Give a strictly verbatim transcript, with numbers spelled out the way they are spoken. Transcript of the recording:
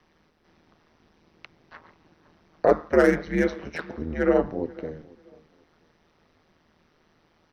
Отправить весточку не работает.